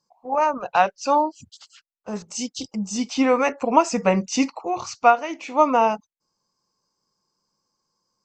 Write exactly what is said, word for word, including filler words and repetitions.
Quoi? Mais attends, euh, dix ki- dix kilomètres pour moi, c'est pas une petite course. Pareil, tu vois, ma,